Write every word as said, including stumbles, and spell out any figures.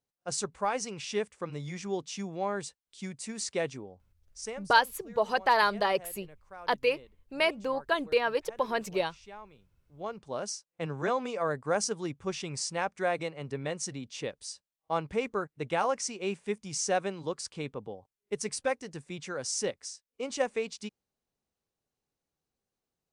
A surprising shift from the usual Q one's Q two schedule. ਬੱਸ ਬਹੁਤ ਆਰਾਮਦਾਇਕ ਸੀ ਅਤੇ ਮੈਂ ਦੋ ਘੰਟਿਆਂ ਵਿੱਚ ਪਹੁੰਚ ਗਿਆ। OnePlus and Realme are aggressively pushing Snapdragon and Dimensity chips. On paper, the Galaxy A fifty-seven looks capable. It's expected to feature a six inch F H D